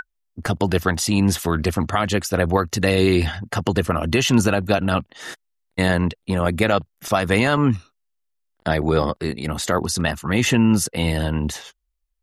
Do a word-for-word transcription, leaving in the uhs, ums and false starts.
a couple different scenes for different projects that I've worked today, a couple different auditions that I've gotten out. And, you know, I get up five a.m., I will, you know, start with some affirmations and